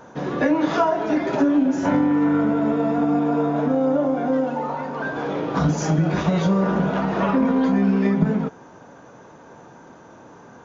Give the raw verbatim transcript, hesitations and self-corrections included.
انت تكتم خصني حجر مثل اللي